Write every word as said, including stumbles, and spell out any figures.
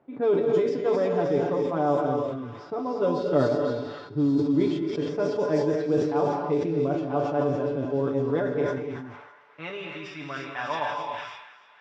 Code, Jason Del Rey has a profile of some of those startups who reached successful exits without taking much outside investment or, in rare cases, any V C money at all.